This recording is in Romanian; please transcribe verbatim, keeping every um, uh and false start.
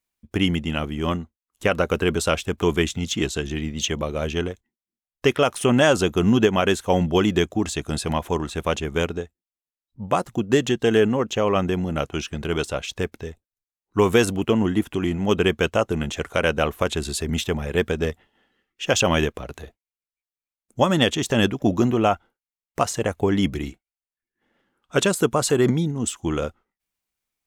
primii din avion, chiar dacă trebuie să aștepte o veșnicie să-și ridice bagajele, te claxonează că nu demarezi ca un bolid de curse când semaforul se face verde, bat cu degetele în orice au la îndemână atunci când trebuie să aștepte, lovesc butonul liftului în mod repetat în încercarea de a-l face să se miște mai repede și așa mai departe. Oamenii aceștia ne duc cu gândul la pasărea colibri. Această pasăre minusculă